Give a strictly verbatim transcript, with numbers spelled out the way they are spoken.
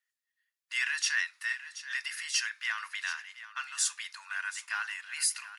Di recente, l'edificio e il piano binari hanno subito una radicale ristruttura.